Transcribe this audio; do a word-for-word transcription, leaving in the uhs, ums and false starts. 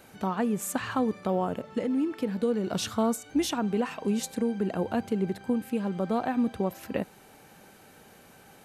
قطاعي الصحة والطوارئ، لأنه يمكن هدول الأشخاص مش عم بيلحقوا يشتروا بالأوقات اللي بتكون فيها البضائع متوفرة.